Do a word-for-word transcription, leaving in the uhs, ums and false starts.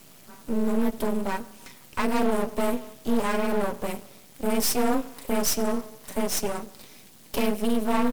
no me tumba. A galope y a galope, recio, recio, recio, que viva